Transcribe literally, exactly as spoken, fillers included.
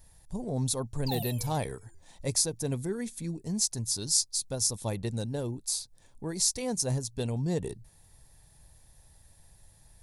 Poems are printed entire, except in a very few instances specified in the notes, where a stanza has been omitted.